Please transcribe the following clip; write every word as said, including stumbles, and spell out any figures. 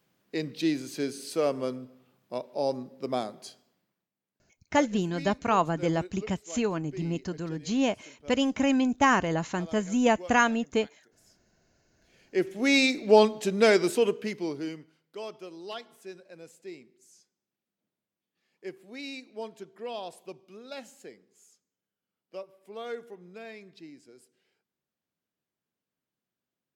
in Jesus' Sermon on the Mount. Calvino dà prova dell'applicazione di metodologie per incrementare la fantasia tramite If we want to know the sort of people whom God delights in and esteems, if we want to grasp the blessings that flow from knowing Jesus,